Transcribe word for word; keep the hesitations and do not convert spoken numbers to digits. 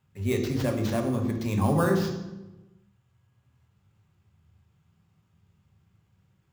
He had two seventy-seven with fifteen homers.